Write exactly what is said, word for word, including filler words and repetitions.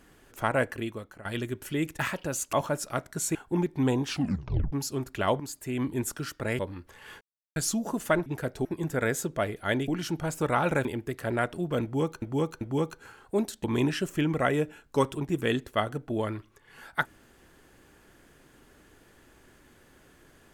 Pfarrer Gregor Kreile gepflegt. Er hat das auch als Art gesehen, um mit Menschen Lebens- und Glaubensthemen ins Gespräch zu kommen. Versuche fanden Katholiken Interesse bei einigen katholischen Pastoralrennen im Dekanat Obernburg Burg, Burg und die rumänische Filmreihe Gott und die Welt war geboren.